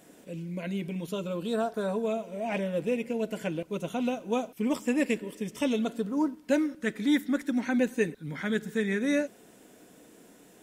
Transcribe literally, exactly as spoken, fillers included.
المعنيين بالمصادرة وغيرها، فهو أعلن ذلك وتخلى وتخلى وفي الوقت هذاك وقت تخلى المكتب الأول تم تكليف مكتب محاماة الثاني. المحاماة الثاني هذه